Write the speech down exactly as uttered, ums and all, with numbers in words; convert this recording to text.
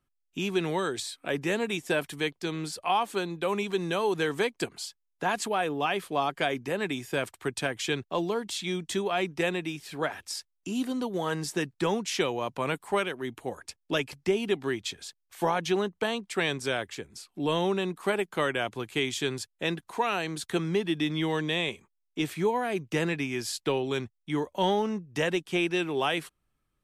Even worse, identity theft victims often don't even know they're victims. That's why LifeLock Identity Theft Protection alerts you to identity threats, even the ones that don't show up on a credit report, like data breaches, fraudulent bank transactions, loan and credit card applications, and crimes committed in your name. If your identity is stolen, your own dedicated life